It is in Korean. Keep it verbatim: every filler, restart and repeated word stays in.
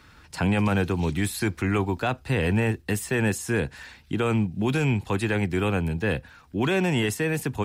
작년만 해도 뭐 뉴스, 블로그, 카페, 에스엔에스 이런 모든 버즈량이 늘어났는데 올해는 이 에스엔에스